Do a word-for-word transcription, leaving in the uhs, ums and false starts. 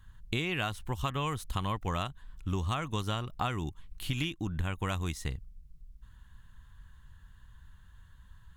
এই ৰাজপ্ৰসাদৰ স্থানৰ পৰা লোহাৰ গজাল আৰু খিলি উদ্ধাৰ কৰা হৈছে।